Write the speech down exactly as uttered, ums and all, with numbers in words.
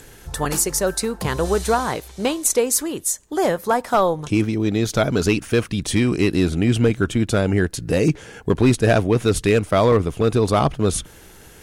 twenty-six oh two Candlewood Drive, Mainstay Suites. Live like home. K V O E News Time is eight fifty-two. It is Newsmaker two time here today. We're pleased to have with us Dan Fowler of the Flint Hills Optimist.